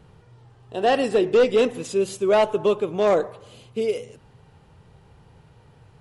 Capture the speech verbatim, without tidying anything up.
And that is a big emphasis throughout the book of Mark. He,